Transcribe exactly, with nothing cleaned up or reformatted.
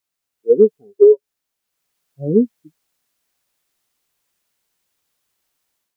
我就想说，哎，